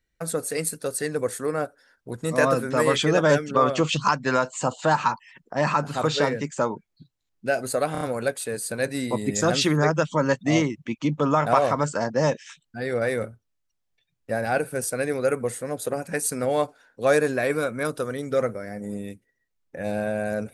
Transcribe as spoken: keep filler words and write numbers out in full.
خمسة وتسعين ستة وتسعين لبرشلونة و2 اه ده تلاتة في المية برشلونه كده، بقت فاهم اللي ما هو بتشوفش حد دلوقتي، سفاحه، اي حد تخش عليه حرفيا. تكسبه. لا بصراحة ما اقولكش السنة ما دي بتكسبش هانز فليك. بالهدف ولا اه. اتنين، بتجيب بالاربع اه. خمس اهداف. ايوه ايوه. يعني عارف السنة دي مدرب برشلونة بصراحة تحس ان هو غير اللعيبة مية وتمانين درجة يعني. آه